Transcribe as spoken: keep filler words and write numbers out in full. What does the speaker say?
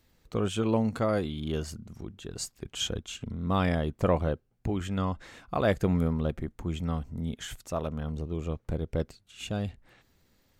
To Zielonka i jest dwudziestego trzeciego maja i trochę późno, ale jak to mówią, lepiej późno niż wcale. Miałem za dużo perypetii dzisiaj.